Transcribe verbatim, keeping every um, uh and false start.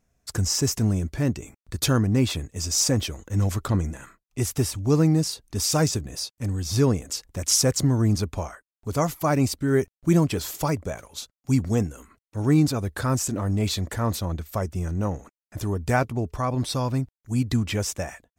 consistently impending, determination is essential in overcoming them. It's this willingness, decisiveness, and resilience that sets Marines apart. With our fighting spirit, we don't just fight battles, we win them. Marines are the constant our nation counts on to fight the unknown. And through adaptable problem solving, we do just that.